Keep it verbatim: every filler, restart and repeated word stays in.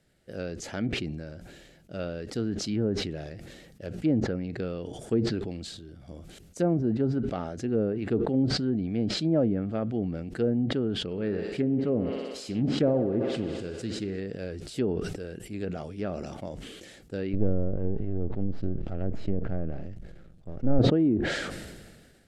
呃产品呢，呃就是集合起来，呃变成一个灰质公司哦，这样子就是把这个一个公司里面新药研发部门跟就是所谓的偏重行销为主的这些呃旧的一个老药了哈的一个一个公司把它切开来哦，那所以